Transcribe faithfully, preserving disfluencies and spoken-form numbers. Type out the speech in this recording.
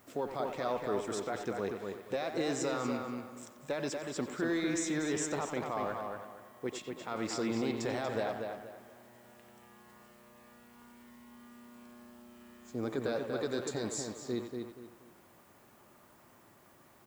four-pot calipers, respectively. That is um, that is some pretty serious stopping power, which obviously you need to have that. See, look at that. Look at the tints. See,